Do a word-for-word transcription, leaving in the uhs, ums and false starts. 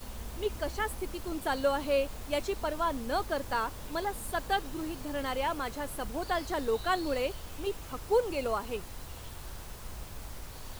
मी कशा स्थितीतून चाललो आहे याची पर्वा न करता मला सतत गृहीत धरणाऱ्या माझ्या सभोवतालच्या लोकांमुळे मी थकून गेलो आहे.